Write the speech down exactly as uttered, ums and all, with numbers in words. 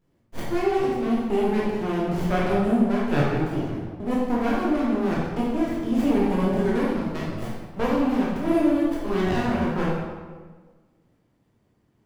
Players make favorite times start a new workout routine. With the running warming up, it gets easier to get into the rhythm. Whether you have twenty minutes or an hour to work,